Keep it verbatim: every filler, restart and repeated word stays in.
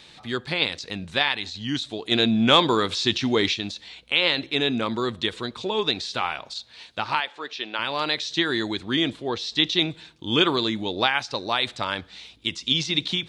your pants, and that is useful in a number of situations and in a number of different clothing styles. The high friction nylon exterior with reinforced stitching literally will last a lifetime. It's easy to keep